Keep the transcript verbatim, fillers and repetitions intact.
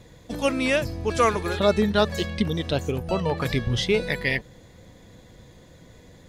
উপকরণ নিয়ে প্রচারণা করে সারাদিন রাত একটি মিনি ট্রাকের উপর নৌকাটি বসিয়ে একা এক